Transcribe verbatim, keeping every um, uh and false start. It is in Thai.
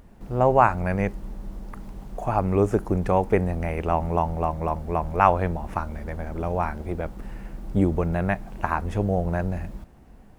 ระหว่างนั้นเนี่ยความรู้สึกคุณโจ๊กเป็นยังไงลองลองลองลองลองเล่าให้หมอฟังหน่อยได้ไหมครับระหว่างที่แบบอยู่บนนั้นนะสามชั่วโมงนั้นนะ